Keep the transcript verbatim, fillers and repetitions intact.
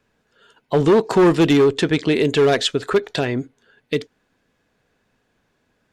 Although Core Video typically interacts with QuickTime, it